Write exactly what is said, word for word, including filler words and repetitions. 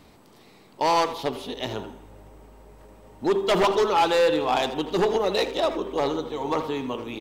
और सबसे अहम मुत्तफ़क़ुन अलैह रिवायत, मुत्तफ़क़ुन अलैह क्या, वो तो हज़रत उमर से भी मरवी